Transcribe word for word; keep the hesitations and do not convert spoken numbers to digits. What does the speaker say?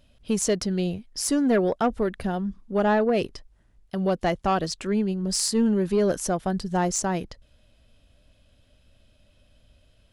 He said to me, Soon there will upward come what I await, and what thy thought is dreaming must soon reveal itself unto thy sight.